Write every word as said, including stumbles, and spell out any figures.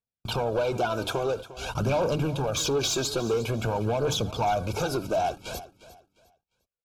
our way down the toilet. Uh, they all enter into our sewage system. They enter into our water supply. Because of that,